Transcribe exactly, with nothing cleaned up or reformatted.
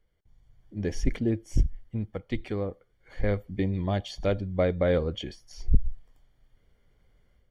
The cichlids in particular have been much studied by biologists.